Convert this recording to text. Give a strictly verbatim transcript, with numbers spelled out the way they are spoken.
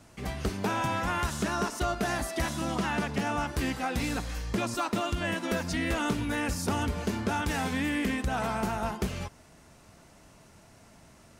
Ah, se ela soubesse que é com raiva que ela fica linda, que eu só tô vendo eu te amo nesse homem da minha vida.